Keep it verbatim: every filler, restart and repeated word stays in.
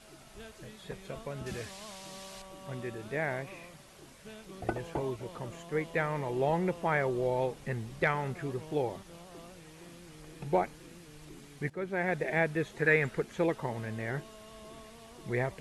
It sits up under the under the dash, and this hose will come straight down along the firewall and down to the floor. But because I had to add this today and put silicone in there, we have to